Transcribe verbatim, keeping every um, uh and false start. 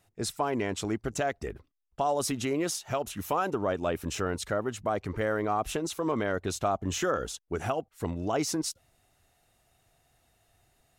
is financially protected. Policy Genius helps you find the right life insurance coverage by comparing options from America's top insurers with help from licensed